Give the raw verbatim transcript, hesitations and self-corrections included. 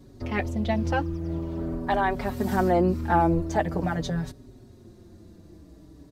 Karen Syngenta. And I'm Catherine Hamlin, um, Technical Manager.